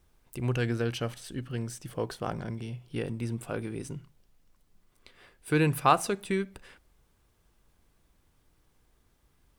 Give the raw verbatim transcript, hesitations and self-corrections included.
Die Muttergesellschaft ist übrigens die Volkswagen A G hier in diesem Fall gewesen. Für den Fahrzeugtyp